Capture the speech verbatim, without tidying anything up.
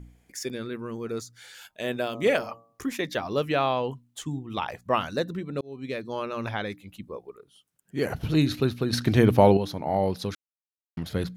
sitting in the living room with us. And um, yeah, appreciate y'all. Love y'all to life. Brian, let the people know what we got going on and how they can keep up with us. Yeah, please, please, please continue to follow us on all social media, Facebook,